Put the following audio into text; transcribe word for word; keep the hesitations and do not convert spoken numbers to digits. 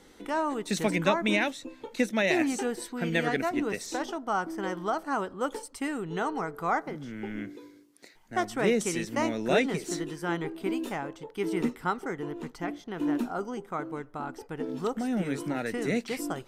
Go. Just fucking dump me out? Kiss my ass. Here you go, sweetie. I'm never gonna forget this. I got you a special box, and I love how it looks too. No more garbage. Mm. That's right, this Kitty. Is Thank more goodness like it. for the designer kitty couch. It gives you the comfort and the protection of that ugly cardboard box, but it looks my beautiful owner's not a too, dick. Just like